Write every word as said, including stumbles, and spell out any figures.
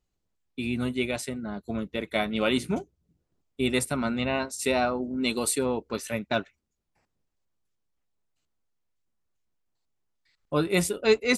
y no llegasen a cometer canibalismo y de esta manera sea un negocio pues rentable. O eso, e- es,